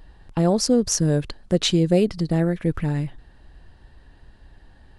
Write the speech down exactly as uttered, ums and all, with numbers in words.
I also observed that she evaded a direct reply.